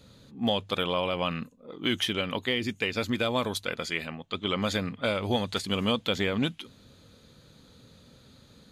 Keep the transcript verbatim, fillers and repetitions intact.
moottorilla olevan yksilön. Okei, sitten ei saisi mitään varusteita siihen, mutta kyllä mä sen äh, huomattavasti mieluummin ottaisin. Ja nyt